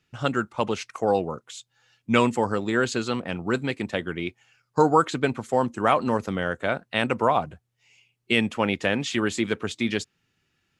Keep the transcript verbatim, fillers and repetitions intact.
hundred published choral works. Known for her lyricism and rhythmic integrity, her works have been performed throughout North America and abroad. In twenty ten, she received the prestigious